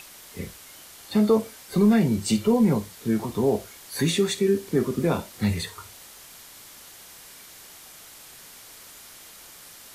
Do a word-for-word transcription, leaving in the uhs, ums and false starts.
ちゃんとその前に自灯明ということを推奨しているということではないでしょうか。